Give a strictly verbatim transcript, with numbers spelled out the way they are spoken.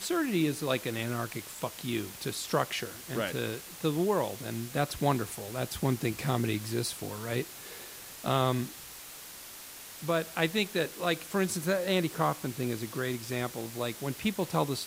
absurdity is like an anarchic fuck you to structure and right. to, to the world, and that's wonderful. That's one thing comedy exists for, right? Um, but I think that, like, for instance, that Andy Kaufman thing is a great example of, like, when people tell this